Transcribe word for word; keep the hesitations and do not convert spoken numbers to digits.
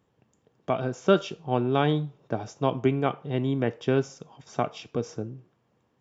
but her search online does not bring up any matches of such person